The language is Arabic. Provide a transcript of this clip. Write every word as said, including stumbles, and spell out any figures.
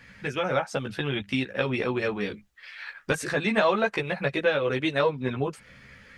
بالنسبه لها هيبقى احسن من الفيلم بكتير، قوي قوي قوي قوي. بس خليني اقول لك ان احنا كده قريبين قوي من الموت.